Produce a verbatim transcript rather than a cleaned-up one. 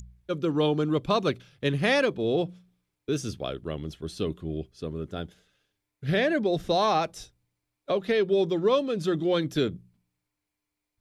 of the Roman Republic. And Hannibal, this is why Romans were so cool some of the time. Hannibal thought, okay, well, the Romans are going to